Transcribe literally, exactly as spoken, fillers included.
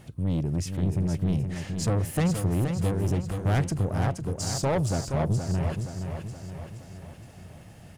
read, at least for anything like me. So thankfully, there is a practical app that solves that problem, and I